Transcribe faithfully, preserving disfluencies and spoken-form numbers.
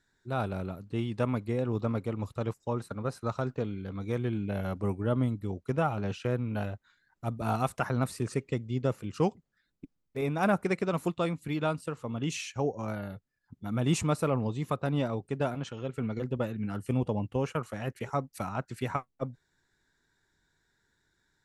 لا لا لا، دي ده مجال وده مجال مختلف خالص. انا بس دخلت المجال البروجرامينج وكده علشان آه، ابقى افتح لنفسي سكة جديدة في الشغل. لان انا كده كده انا فول تايم فريلانسر، فماليش هو آه، ماليش مثلا وظيفة تانية او كده. انا شغال في المجال ده بقى من ألفين وتمنتاشر، فقعدت في حب فقعدت فيه حب